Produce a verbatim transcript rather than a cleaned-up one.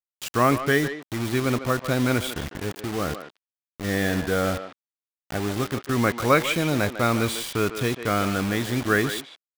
strong faith. He was even a part-time minister. Yes, he was. And uh, I was looking through my collection, and I found this uh, take on Amazing Grace.